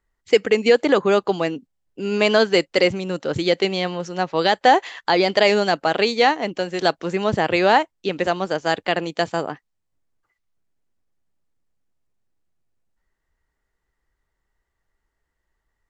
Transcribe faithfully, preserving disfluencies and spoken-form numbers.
Se prendió, te lo juro, como en menos de tres minutos y ya teníamos una fogata, habían traído una parrilla, entonces la pusimos arriba y empezamos a asar carnita asada.